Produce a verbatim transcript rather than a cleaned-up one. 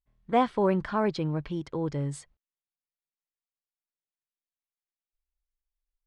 therefore encouraging repeat orders.